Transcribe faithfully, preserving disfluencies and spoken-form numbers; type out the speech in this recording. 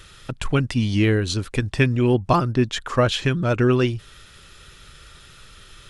Twenty years of continual bondage crush him utterly.